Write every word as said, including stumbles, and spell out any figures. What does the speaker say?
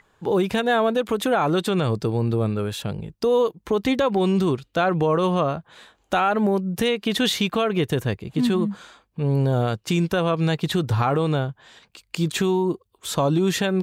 ওইখানে আমাদের প্রচুর আলোচনা হতো বন্ধু বান্ধবের সঙ্গে। তো প্রতিটা বন্ধুর তার বড় হওয়া, তার মধ্যে কিছু শিকড় গেঁথে থাকে, কিছু চিন্তা ভাবনা, কিছু ধারণা, কিছু সলিউশন